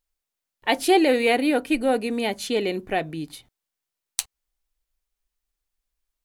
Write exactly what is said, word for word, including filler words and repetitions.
Achiel ewi ariyo kigoyo gi mia achiel en prabich.